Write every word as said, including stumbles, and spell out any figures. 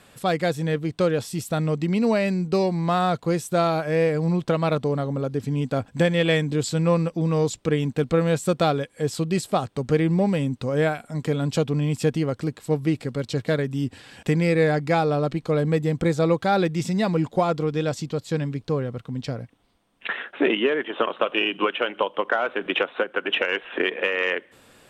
Fa, i casi nel Victoria si stanno diminuendo, ma questa è un'ultramaratona, come l'ha definita Daniel Andrews, non uno sprint. Il premier statale è soddisfatto per il momento e ha anche lanciato un'iniziativa Click for Vic per cercare di tenere a galla la piccola e media impresa locale. Disegniamo il quadro della situazione in Victoria per cominciare. Sì, ieri ci sono stati duecentootto casi e diciassette decessi e